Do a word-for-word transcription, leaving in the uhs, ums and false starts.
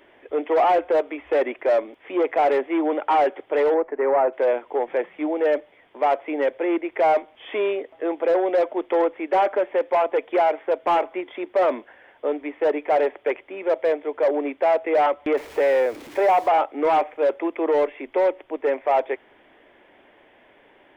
într-o altă biserică, fiecare zi un alt preot de o altă confesiune va ține predica și împreună cu toții, dacă se poate chiar să participăm în biserica respectivă, pentru că unitatea este treaba noastră tuturor și toți putem face.